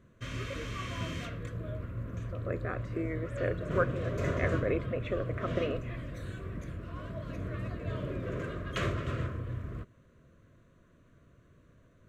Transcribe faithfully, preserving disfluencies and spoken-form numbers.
Stuff like that too. So just working with everybody to make sure that the company